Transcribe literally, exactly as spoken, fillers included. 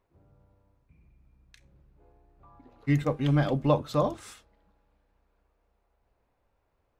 You drop your metal blocks off?